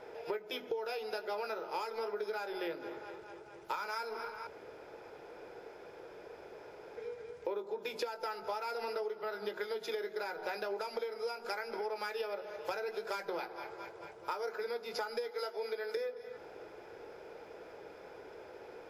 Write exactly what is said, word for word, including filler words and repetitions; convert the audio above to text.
வெட்டி போட இந்த கவர்னர் ஆளுநர் விடுகிறார் இல்லை என்று. ஆனால் ஒரு குட்டிச்சாத்தான் பாராளுமன்ற உறுப்பினர் இந்த கிளிநொச்சியில் இருக்கிறார். தன் உடம்புல இருந்துதான் கரண்ட் போற மாதிரி அவர் பலருக்கு காட்டுவார். அவர் கிளிநொச்சி சந்தேகங்களை பூந்து நின்று